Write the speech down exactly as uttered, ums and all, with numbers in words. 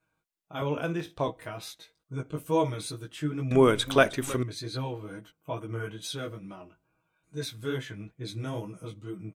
I will end this podcast with a performance of the tune and words collected from Missus Overhead for The Murdered Servant Man. This version is known as Bruton